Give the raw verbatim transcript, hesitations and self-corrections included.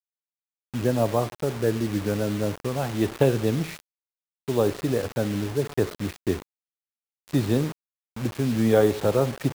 Cenab-ı Hak da belli bir dönemden sonra yeter demiş. Dolayısıyla Efendimiz de kesmişti. Sizin bütün dünyayı saran